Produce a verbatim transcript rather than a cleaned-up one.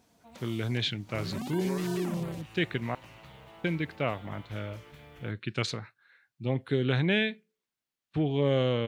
في الهناشن نتاع الزيتون تاكل مع دكتار معناتها كي تسرح. دونك لهنا بوغ